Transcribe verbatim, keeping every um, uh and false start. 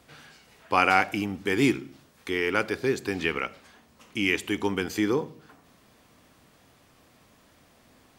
para impedir que el A T C esté en Yebra. Y estoy convencido